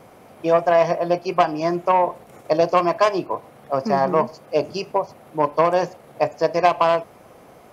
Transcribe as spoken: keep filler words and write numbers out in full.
y otra es el equipamiento electromecánico, o sea, uh-huh. los equipos, motores, etcétera, para